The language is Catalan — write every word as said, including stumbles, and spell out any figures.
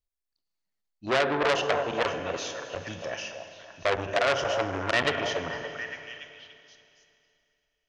Hi ha dues capelles més, petites, dedicades a Sant Domènec i Sant Just.